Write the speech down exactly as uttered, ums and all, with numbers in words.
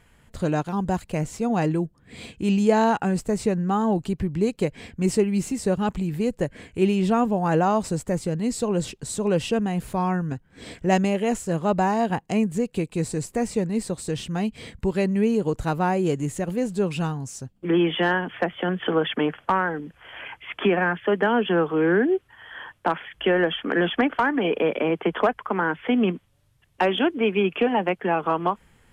leur embarcation à l'eau. Il y a un stationnement au quai public, mais celui-ci se remplit vite et les gens vont alors se stationner sur le, sur le chemin Farm. La mairesse Robert indique que se stationner sur ce chemin pourrait nuire au travail des services d'urgence. Les gens stationnent sur le chemin Farm, ce qui rend ça dangereux parce que le chemin, le chemin Farm est, est, est étroit pour commencer, mais ajoute des véhicules avec leur remorque